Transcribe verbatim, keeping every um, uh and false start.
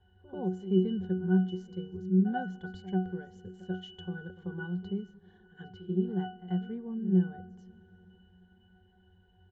Of course, His Infant Majesty was most obstreperous at such toilet formalities, and he let everyone know it.